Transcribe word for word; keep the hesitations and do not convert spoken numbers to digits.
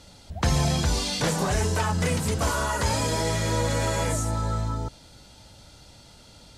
Los cuarenta principales.